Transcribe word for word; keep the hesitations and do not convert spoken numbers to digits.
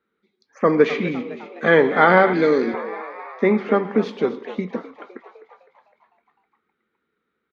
from the sheep, and I have learned things from Crystal, he thought.